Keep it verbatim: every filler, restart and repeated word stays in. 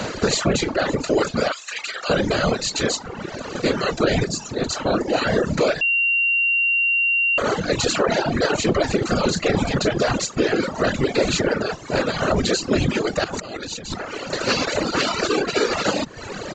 by switching back and forth without thinking about it now. It's just in my brain. It's it's hardwired, but um, I just sort of have now. But I think for those getting into it, that's the recommendation, and, the, and I would just leave you with that thought. It's just